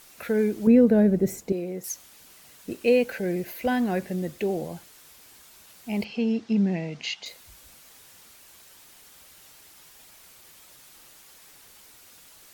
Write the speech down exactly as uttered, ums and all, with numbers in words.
crew wheeled over the stairs. The air crew flung open the door, and he emerged.